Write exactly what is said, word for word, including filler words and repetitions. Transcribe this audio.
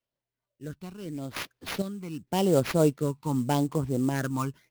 Los terrenos son del Paleozoico con bancos de mármol